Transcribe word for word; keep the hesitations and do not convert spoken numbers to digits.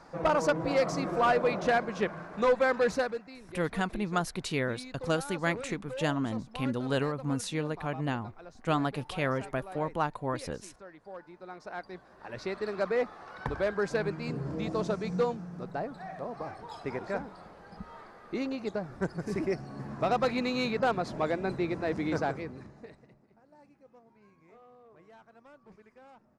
para sa P X C Flyweight Championship, November seventeenth. After a company of musketeers, a closely ranked troop of gentlemen, came the litter of Monsieur Le Cardinal, drawn like a carriage by four black horses. Dito lang sa Active, alas siyete ng gabi, November seventeenth, dito sa Big Dome. Doon tayo? Oo ba? Ticket ka? Hihingi kita. Sige. Baka pag hiningi kita, mas magandang ticket na ibigay sa akin. Lagi ka ba humihingi? Maya ka naman, bumili ka.